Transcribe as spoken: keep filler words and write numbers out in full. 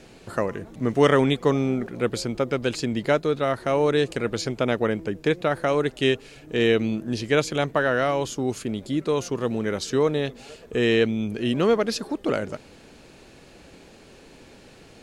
Me puedo reunir con representantes del sindicato de trabajadores que representan a cuarenta y tres trabajadores que eh, ni siquiera se le han pagado sus finiquitos, sus remuneraciones, eh, y no me parece justo, la verdad.